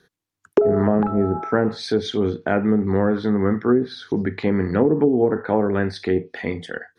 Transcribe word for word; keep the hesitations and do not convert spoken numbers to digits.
Among his apprentices was Edmund Morrison Wimperis, who became a notable watercolor landscape painter.